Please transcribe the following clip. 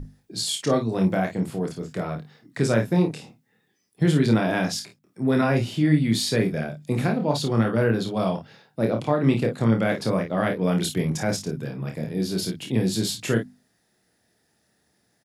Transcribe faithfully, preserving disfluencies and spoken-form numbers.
struggling back and forth with God. Because I think, here's the reason I ask. When I hear you say that, and kind of also when I read it as well, like a part of me kept coming back to like, all right, well, I'm just being tested then. Like, is this a, you know, is this a trick?